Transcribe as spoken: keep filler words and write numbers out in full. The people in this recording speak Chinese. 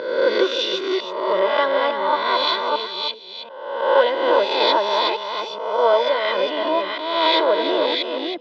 我来自我介绍一下，我叫海丽多，是我的秘书。